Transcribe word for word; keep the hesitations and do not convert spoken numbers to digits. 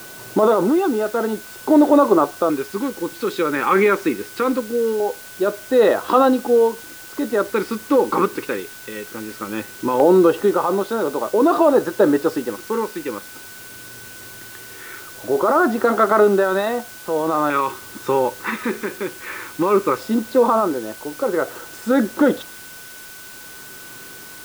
まあだからむやみやたらに突っ込んでこなくなったんで、すごいこっちとしてはね上げやすいです。ちゃんとこうやって鼻にこうつけてやったりするとガブッときたり、えー、って感じですかね。まあ温度低いか反応してないかとか、お腹はね絶対めっちゃ空いてます。それは空いてます。ここからが時間かかるんだよね。そうなのよ。そうマルスは慎重派なんでね、ここから時間すっごい